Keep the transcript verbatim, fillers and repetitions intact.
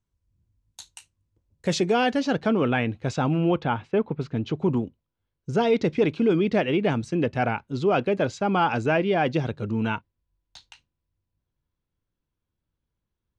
Ka shiga tashar Kano Line ka samu mota sai ku fuskanci kudu. Za a yi tafiyar kilomita ɗari da hamsin da tara zuwa gadar sama a Zaria, jihar Kaduna.